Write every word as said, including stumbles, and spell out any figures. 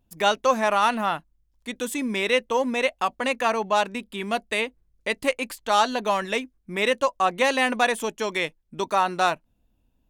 ਗੱਲ ਤੋਂ ਹੈਰਾਨ ਹਾਂ ਕਿ ਤੁਸੀਂ ਮੇਰੇ ਤੋਂ ਮੇਰੇ ਆਪਣੇ ਕਾਰੋਬਾਰ ਦੀ ਕੀਮਤ 'ਤੇ ਇੱਥੇ ਇੱਕ ਸਟਾਲ ਲਗਾਉਣ ਲਈ ਮੇਰੇ ਤੋਂ ਆਗਿਆ ਲੈਣ ਬਾਰੇ ਸੋਚੋਗੇ ਦੁਕਾਨਦਾਰ